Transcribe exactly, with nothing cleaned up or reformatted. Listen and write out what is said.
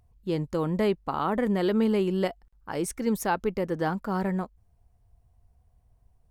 என் தொண்டை பாடுற நிலைமையில இல்ல, ஐஸ்கிரீம் சாப்பிட்டது தான் காரணம்.